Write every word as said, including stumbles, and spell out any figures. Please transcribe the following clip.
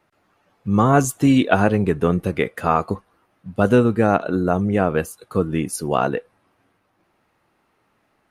މާޒްތީ އަހަރެންގެ ދޮންތަގެއް ކާކު؟ ބަދަލުގައި ލަމްޔާވެސް ކޮށްލީ ސުވާލެއް